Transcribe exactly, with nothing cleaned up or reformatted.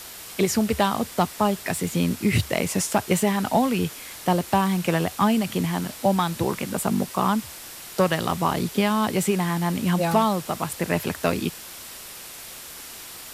Eli sun pitää ottaa paikkasi siinä yhteisössä. Ja sehän oli tälle päähenkilölle ainakin hän oman tulkintansa mukaan todella vaikeaa. Ja siinähän hän ihan Joo. valtavasti reflektoi itse.